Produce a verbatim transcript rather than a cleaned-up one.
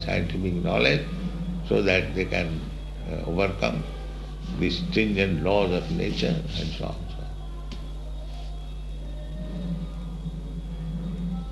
scientific knowledge so that they can uh, overcome the stringent laws of nature and so on.